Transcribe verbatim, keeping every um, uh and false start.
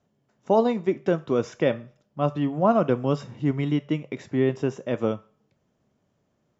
falling victim to a scam must be one of the most humiliating experiences ever